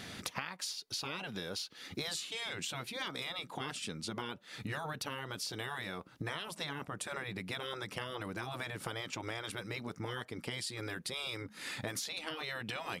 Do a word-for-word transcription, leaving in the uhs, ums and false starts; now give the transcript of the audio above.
tax side of this is huge. So if you have any questions about your retirement scenario, now's the opportunity to get on the calendar with Elevated Financial Management, meet with Mark and Casey and their team, and see how you're doing.